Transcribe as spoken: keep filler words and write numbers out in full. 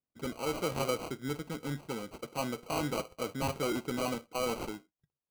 can also have a significant influence upon the conduct of macroeconomic policies.